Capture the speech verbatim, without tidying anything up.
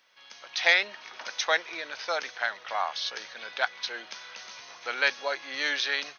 a ten, a twenty and a thirty pound class, so you can adapt to the lead weight you're using,